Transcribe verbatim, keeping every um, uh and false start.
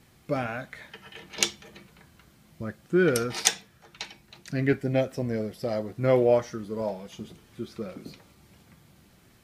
back like this and get the nuts on the other side with no washers at all. It's just, just those.